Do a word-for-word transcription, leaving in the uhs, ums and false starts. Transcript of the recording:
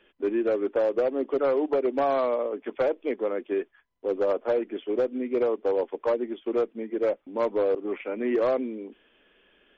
در این رابطه ادا میکنه. او برای ما کفایت میکنه که وضاحت هایی که صورت میگیره و توافقاتی که صورت میگیره ما با روشنی آن